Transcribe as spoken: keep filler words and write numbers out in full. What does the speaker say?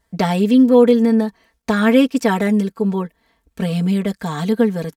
Diving ബോർഡിൽ നിന്ന് താഴേക്ക് ചാടാൻ നിൽക്കുമ്പോൾ പ്രേമയുടെ കാലുകൾ വിറച്ചു.